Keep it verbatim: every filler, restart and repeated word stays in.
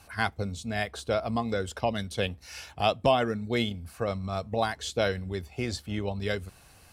happens next. Uh, among those commenting, uh, Byron Ween from uh, Blackstone with his view on the over